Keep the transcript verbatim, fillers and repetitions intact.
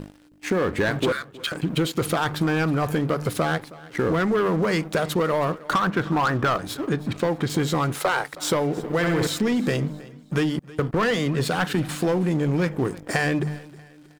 Sure, Jack. Just the facts, ma'am, nothing but the facts? Sure. When we're awake, that's what our conscious mind does. It focuses on facts. So when we're sleeping, the, the brain is actually floating in liquid. And